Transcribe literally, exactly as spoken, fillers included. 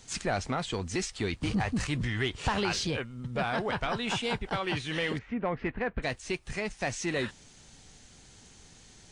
petit classement sur dix qui a été attribué. Par les chiens. Euh, ben ouais, par les chiens puis par les humains aussi. Donc, c'est très pratique, très facile à utiliser.